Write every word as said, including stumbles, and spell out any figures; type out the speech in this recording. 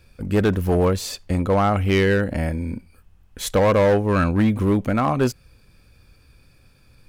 get a divorce and go out here and start over and regroup and all this.